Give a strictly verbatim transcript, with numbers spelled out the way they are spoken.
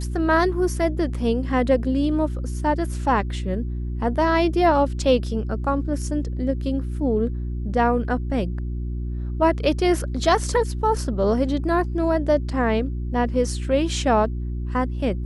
The man who said the thing had a gleam of satisfaction at the idea of taking a complacent-looking fool down a peg. But it is just as possible he did not know at that time that his stray shot had hit.